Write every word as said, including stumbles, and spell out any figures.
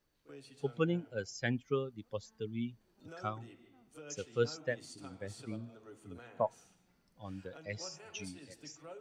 Opening a central depository account is the first step to investing in stock on the S G X.